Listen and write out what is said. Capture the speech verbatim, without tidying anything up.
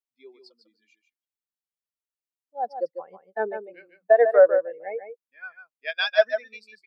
deal with some of these issues. Well, that's a good point. That makes it better for everybody, right? Yeah. Yeah, not everything needs to be